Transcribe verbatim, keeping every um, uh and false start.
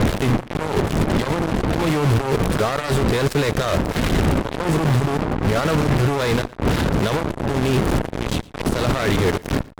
ఇంట్లో ఎవరు పూర్వయోధుడు గారాజు తేల్చలేక వయోవృద్ధుడు జ్ఞానవృద్ధుడు అయిన నవవృద్ధుని సలహా అడిగాడు.